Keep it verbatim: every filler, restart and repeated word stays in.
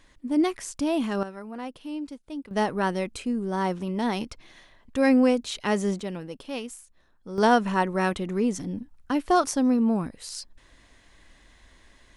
The next day, however, when I came to think of that rather too lively night, during which, as is generally the case, love had routed reason, I felt some remorse.